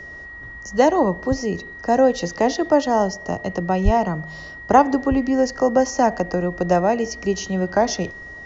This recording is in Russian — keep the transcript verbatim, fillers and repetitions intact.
Здорово, пузырь. Короче, скажи, пожалуйста, это боярам, правду полюбилась колбаса, которую подавались с гречневой кашей